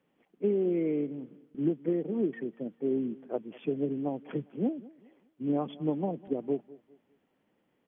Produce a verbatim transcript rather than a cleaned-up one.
Et le Pérou, c'est un pays traditionnellement chrétien, mais en ce moment, il y a beaucoup